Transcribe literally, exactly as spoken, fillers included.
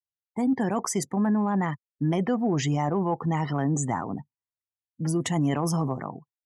Tento rok si spomenula na medovú žiaru v oknách Lansdowne. Vzúčanie rozhovorov,